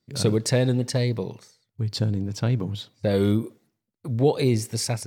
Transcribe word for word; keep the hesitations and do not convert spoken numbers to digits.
So uh, we're turning the tables. We're turning the tables. So what is the Sat-